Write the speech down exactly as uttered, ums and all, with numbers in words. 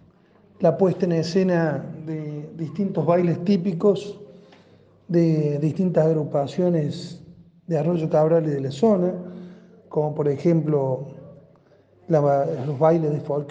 la puesta en escena de distintos bailes típicos de distintas agrupaciones de Arroyo Cabral y de la zona, como por ejemplo la, los bailes de folclore